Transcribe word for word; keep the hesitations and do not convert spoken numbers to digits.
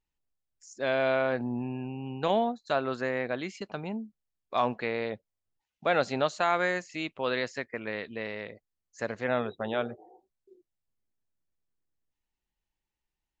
Eh, no, a los de Galicia también, aunque, bueno, si no sabes, sí podría ser que le, le se refieran a los españoles.